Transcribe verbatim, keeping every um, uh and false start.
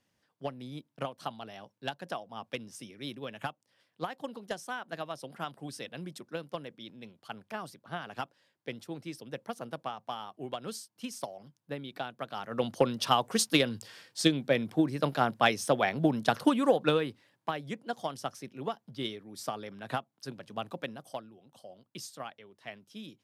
วันนี้เราทำมาแล้วและก็จะออกมาเป็นซีรีส์ด้วยนะครับหลายคนคงจะทราบนะครับว่าสงครามครูเสดนั้นมีจุดเริ่มต้นในปีหนึ่งพันเก้าร้อยสิบห้าแล้วครับเป็นช่วงที่สมเด็จพระสันตะปาปาอูร์บานุสที่สองได้มีการประกาศระดมพลชาวคริสเตียนซึ่งเป็นผู้ที่ต้องการไปแสวงบุญจากทั่วยุโรปเลยไปยึดนครศักดิ์สิทธิ์หรือว่าเยรูซาเล็มนะครับซึ่งปัจจุบันก็เป็นนครหลวงของอิสราเอลแทนที่